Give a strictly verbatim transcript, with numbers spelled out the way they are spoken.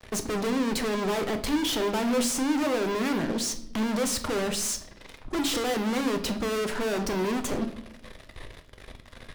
is beginning to invite attention by her singular manners and discourse, which led many to believe her demented.